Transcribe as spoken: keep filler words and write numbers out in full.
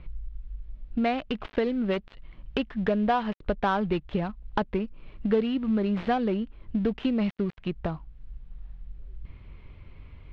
ਮੈਂ ਇੱਕ ਫਿਲਮ ਵਿੱਚ ਇੱਕ ਗੰਦਾ ਹਸਪਤਾਲ ਦੇਖਿਆ ਅਤੇ ਗਰੀਬ ਮਰੀਜ਼ਾਂ ਲਈ ਦੁਖੀ ਮਹਿਸੂਸ ਕੀਤਾ।